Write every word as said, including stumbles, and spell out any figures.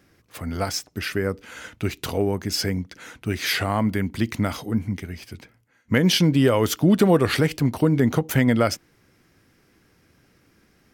von Last beschwert, durch Trauer gesenkt, durch Scham den Blick nach unten gerichtet. Menschen, die aus gutem oder schlechtem Grund den Kopf hängen lassen,